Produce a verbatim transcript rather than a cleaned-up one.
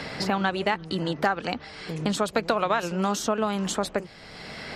sea una vida imitable en su aspecto global, no solo en su aspecto